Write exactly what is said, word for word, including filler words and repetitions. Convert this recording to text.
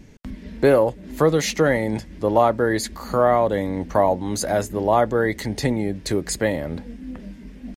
Bill further strained the library's crowding problems as the library continued to expand.